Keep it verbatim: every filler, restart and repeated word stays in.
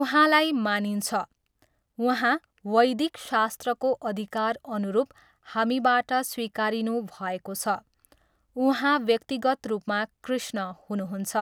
उहाँलाई मानिन्छ, उहाँ वैदिक शास्त्रको अधिकारअनुरूप हामीबाट स्वीकारिनुभएको छ, उहाँ व्यक्तिगत रूपमा कृष्ण हुनुहुन्छ।